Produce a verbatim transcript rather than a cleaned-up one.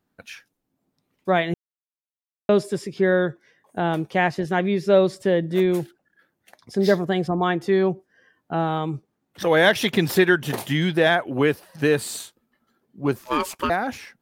Right. And those to secure um, caches. And I've used those to do some different things on mine too. Um, so I actually considered to do that with this, with this cache.